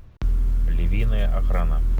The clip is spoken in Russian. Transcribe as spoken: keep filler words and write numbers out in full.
Львиная охрана.